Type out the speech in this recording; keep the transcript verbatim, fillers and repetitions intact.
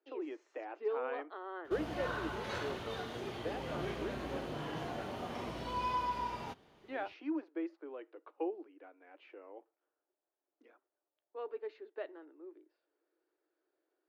Actually, it's stat still time. On. Great yeah, and she was basically like the co-lead on that show. Yeah. Well, because she was betting on the movies.